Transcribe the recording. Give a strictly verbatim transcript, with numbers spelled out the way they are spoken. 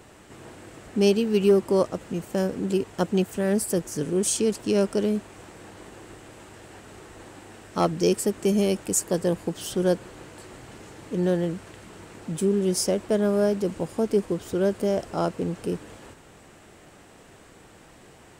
मेरी वीडियो को अपनी फैमिली अपनी फ्रेंड्स तक ज़रूर शेयर किया करें। आप देख सकते हैं किस कदर खूबसूरत इन्होंने ज्वेलरी सेट पहना हुआ है जो बहुत ही खूबसूरत है। आप इनके